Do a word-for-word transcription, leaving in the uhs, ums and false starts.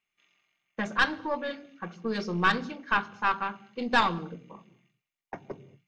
Das Ankurbeln hat früher so manchem Kraftfahrer den Daumen gebrochen.